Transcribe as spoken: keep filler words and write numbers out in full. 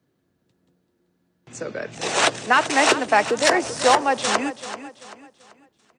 So good. Not to mention the fact that there is so much new